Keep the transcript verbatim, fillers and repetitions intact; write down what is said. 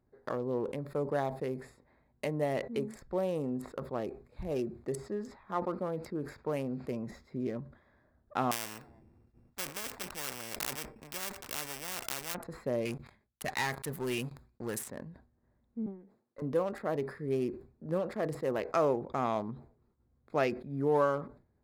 or little infographics, and that mm-hmm. explains of like, hey, this is how we're going to explain things to you. Um, but most importantly, I would, love, I, would want, I want to say to actively listen. Mm-hmm. And don't try to create, don't try to say like, oh, um, like your